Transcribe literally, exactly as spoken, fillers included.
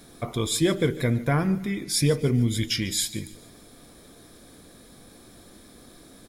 fatto sia per cantanti sia per musicisti.